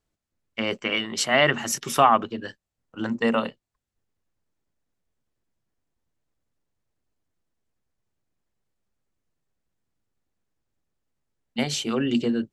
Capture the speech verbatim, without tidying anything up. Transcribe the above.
آه، تع- مش عارف، حسيته صعب كده، ولا انت ايه رأيك؟ ماشي، قول لي كده.